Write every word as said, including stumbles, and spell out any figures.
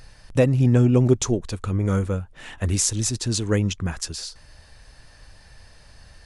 Then he no longer talked of coming over, and his solicitors arranged matters.